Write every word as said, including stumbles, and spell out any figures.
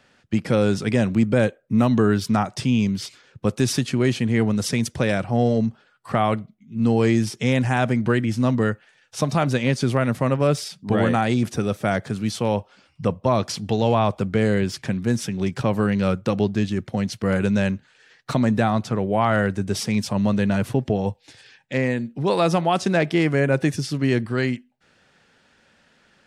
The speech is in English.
because, again, we bet numbers, not teams. But this situation here, when the Saints play at home, crowd noise, and having Brady's number, sometimes the answer is right in front of us, but right. we're naive to the fact because we saw the Bucs blow out the Bears convincingly, covering a double-digit point spread, and then coming down to the wire did the Saints on Monday Night Football. And, Will, as I'm watching that game, man, I think this will be a great